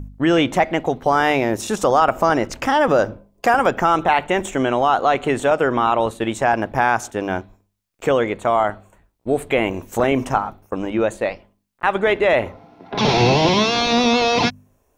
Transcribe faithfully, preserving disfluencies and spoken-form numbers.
really technical playing, and it's just a lot of fun. It's kind of a kind of a compact instrument, a lot like his other models that he's had in the past, in a killer guitar. Wolfgang Flametop from the U S A. Have a great day.